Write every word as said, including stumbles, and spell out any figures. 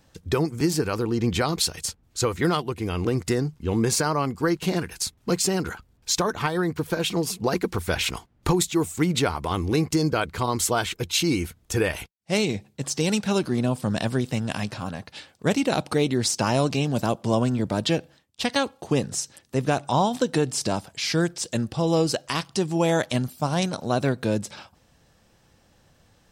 don't visit other leading job sites. So if you're not looking on LinkedIn, you'll miss out on great candidates like Sandra. Start hiring professionals like a professional. Post your free job on linkedin dot com slash achieve today. Hey, it's Danny Pellegrino from Everything Iconic. Ready to upgrade your style game without blowing your budget? Check out Quince. They've got all the good stuff, shirts and polos, activewear, and fine leather goods,